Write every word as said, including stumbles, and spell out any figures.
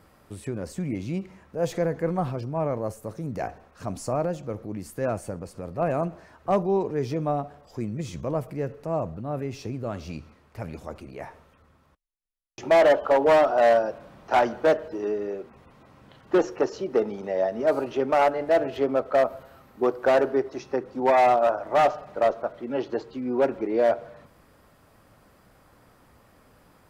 Pozisyona Sûriyê jî di eşkerekirina hejmara rastexîn de xemsar ber ku lîsteya serbestberdayan a got rejima xwînmiş jî belav kiriye ta bi navê şehîdan jî tevlî xwe kiriye. Hejmareka we taybet dest kesî denîne yanî ev rejima hene ne rejimeka gotkarî bê tiştekî we rast rastexîne ji destî wî wergiriye